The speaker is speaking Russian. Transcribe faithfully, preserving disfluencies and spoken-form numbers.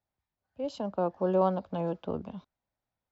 песенка акуленок на ютубе